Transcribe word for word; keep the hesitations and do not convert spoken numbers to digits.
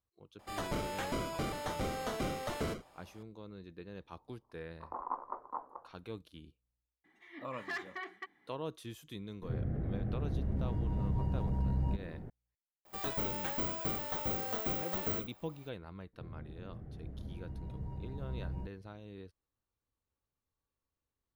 어차피 아쉬운 거는 이제 내년에 바꿀 때 가격이 떨어지죠. 떨어질 수도 있는 거예요. 왜 떨어진다고는 확답 못하는 게 어쨌든 할부 리퍼 기간이 남아있단 말이에요. 제 기기 같은 경우는 일 년이 안 된 사이에